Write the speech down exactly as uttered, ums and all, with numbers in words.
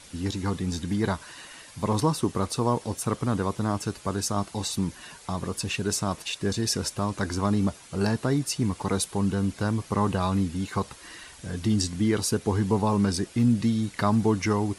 Jiřího Dienstbiera. V rozhlasu pracoval od srpna devatenáct set padesát osm a v roce šedesát čtyři se stal takzvaným létajícím korespondentem pro Dálný východ. Dienstbier se pohyboval mezi Indií, Kambodžou,